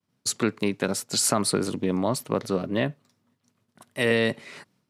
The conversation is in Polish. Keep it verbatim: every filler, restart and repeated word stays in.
sprytnie i teraz też sam sobie zrobiłem most, bardzo ładnie.